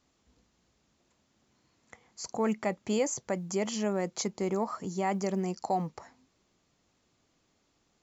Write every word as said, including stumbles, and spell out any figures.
сколько пес поддерживает четырехъядерный комп